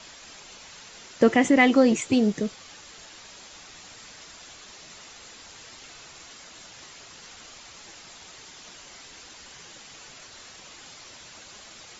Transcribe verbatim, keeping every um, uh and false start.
Toca hacer algo distinto.